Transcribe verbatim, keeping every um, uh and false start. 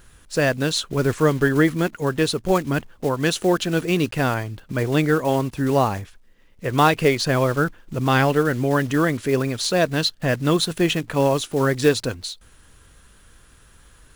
Sadness, whether from bereavement or disappointment or misfortune of any kind, may linger on through life. In my case, however, the milder and more enduring feeling of sadness had no sufficient cause for existence.